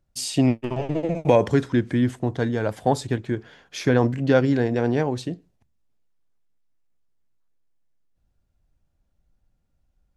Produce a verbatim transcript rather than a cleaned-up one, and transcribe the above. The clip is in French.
Sinon, bah après tous les pays frontaliers à la France et quelques. Je suis allé en Bulgarie l'année dernière aussi.